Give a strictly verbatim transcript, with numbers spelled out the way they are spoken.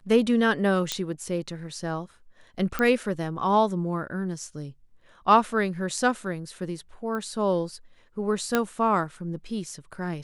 They do not know, she would say to herself, and pray for them all the more earnestly, offering her sufferings for these poor souls who were so far from the peace of Christ.